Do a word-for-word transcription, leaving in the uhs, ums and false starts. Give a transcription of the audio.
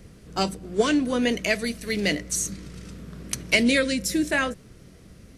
of one woman every three minutes, and nearly two thousand